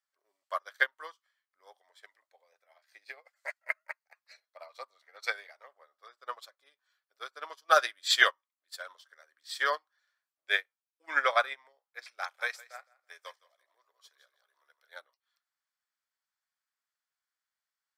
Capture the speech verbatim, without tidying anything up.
un par de ejemplos, luego como siempre un poco de trabajillo para vosotros, que no se diga, ¿no? Bueno, entonces tenemos aquí, entonces tenemos una división, y sabemos que la división de un logaritmo es la resta de dos logaritmos, luego sería el logaritmo neperiano.